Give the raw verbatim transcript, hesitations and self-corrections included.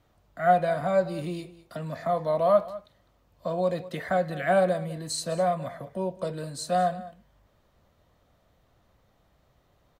على هذه المحاضرات، وهو الاتحاد العالمي للسلام وحقوق الإنسان